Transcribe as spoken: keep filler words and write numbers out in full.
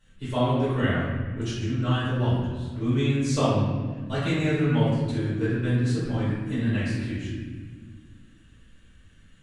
He followed the crown, which knew neither launches, gloomy and sullen, like any other multitude that had been disappointed in an execution.